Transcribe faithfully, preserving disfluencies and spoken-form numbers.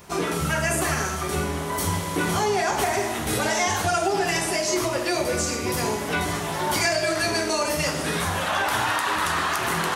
How'd that sound? Oh yeah, okay. When a, when a woman asks say she want to do it with you, you know, you gotta do a little bit more than this.